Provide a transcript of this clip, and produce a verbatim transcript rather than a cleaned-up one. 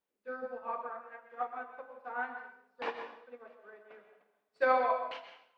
durable hopper. I'm going to have to drop mine a couple times. So it's pretty much brand new. So